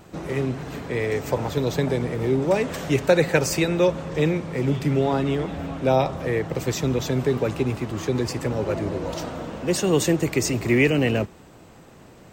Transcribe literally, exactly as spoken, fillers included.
en eh, formación docente en, en el Uruguay y estar ejerciendo en el último año la eh, profesión docente en cualquier institución del sistema educativo uruguayo. De esos docentes que se inscribieron en la